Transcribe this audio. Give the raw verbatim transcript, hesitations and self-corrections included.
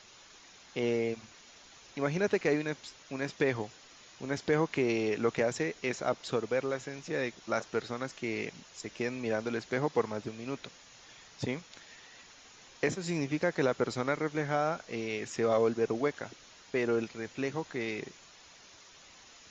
Eh, Imagínate que hay un, eps- un espejo, un espejo que lo que hace es absorber la esencia de las personas que se queden mirando el espejo por más de un minuto, ¿sí? Eso significa que la persona reflejada eh, se va a volver hueca, pero el reflejo que